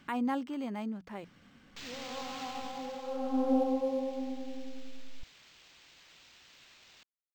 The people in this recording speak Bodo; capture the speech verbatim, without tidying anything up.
आयनाल गेलेनाय नुथाय।